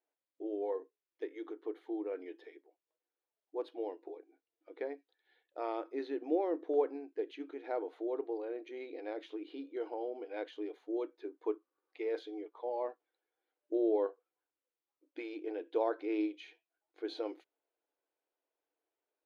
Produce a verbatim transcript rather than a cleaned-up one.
or that you could put food on your table? What's more important, okay? Uh, is it more important that you could have affordable energy and actually heat your home and actually afford to put gas in your car, or be in a dark age for some